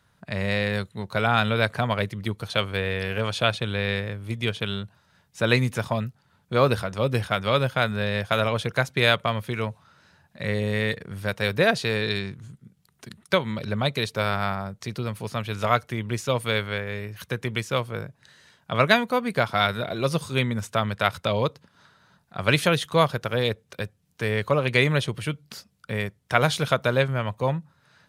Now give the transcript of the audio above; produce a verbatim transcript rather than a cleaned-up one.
הוא קלה, אני לא יודע כמה, ראיתי בדיוק עכשיו רבע שעה של וידאו של סלי ניצחון, ועוד אחד, ועוד אחד, ועוד אחד, אחד על הראש של כספי היה פעם אפילו, ואתה יודע ש... טוב, למייקל יש את הציטוט המפורסם של זרקתי בלי סוף והחטאתי בלי סוף, אבל גם עם קובי ככה, לא זוכרים מן הסתם את ההחטאות, אבל אי אפשר לשכוח את, הרי, את, את כל הרגעים האלה שהוא פשוט תלש לך את הלב מהמקום,